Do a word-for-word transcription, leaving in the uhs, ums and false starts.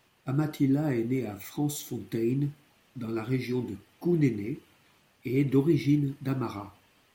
Amatilla est né à Fransfontein, dans la région de Kounéné, et est d'origine damara.